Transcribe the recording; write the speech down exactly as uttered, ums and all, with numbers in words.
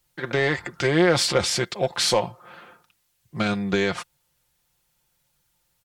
Det, det är stressigt också. Men det är